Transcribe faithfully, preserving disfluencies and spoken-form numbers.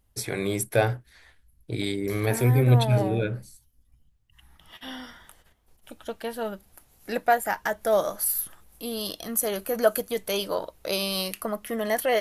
inversionista y me surgen muchas Claro, dudas. yo creo que eso le pasa a todos. Y en serio, que es lo que yo te digo, eh, como que uno en las redes